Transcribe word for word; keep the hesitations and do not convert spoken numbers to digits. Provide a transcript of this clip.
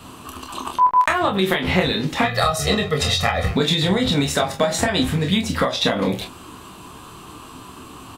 Our lovely friend Helen tagged us in the British tag, which was originally started by Sammy from the Beauty Cross channel.